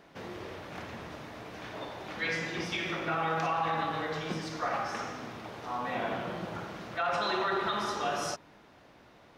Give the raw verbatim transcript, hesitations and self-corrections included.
Grace and peace to you from God our Father and the Lord Jesus Christ. Amen. God's holy word comes to us